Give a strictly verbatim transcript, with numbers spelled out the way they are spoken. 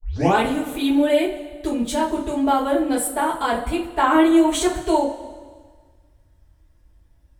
वाढीव फीमुळे तुमच्या कुटुंबावर नसता आर्थिक ताण येऊ शकतो.